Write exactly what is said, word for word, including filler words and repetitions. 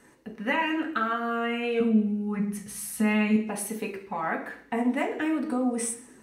Then I would say Pacific Park, and then I would go with